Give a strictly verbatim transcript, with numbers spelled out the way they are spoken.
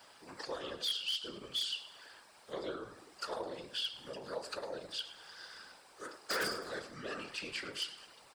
clients, students, other colleagues, mental health colleagues. I have many teachers